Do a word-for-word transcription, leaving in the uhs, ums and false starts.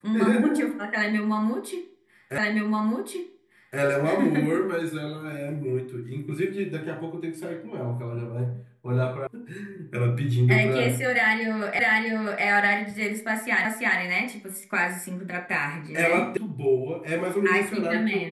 Um mamute, eu vou falar que ela é meu mamute? Ela é meu mamute? Ela é um amor, mas ela é muito. Inclusive, daqui a pouco eu tenho que sair com ela, que ela já vai olhar pra ela pedindo É que pra. esse horário, horário é horário de eles passearem, passearem, né? Tipo, quase cinco da tarde, Ela é né? muito boa, é mais ou menos esse Aqui horário que eu, também.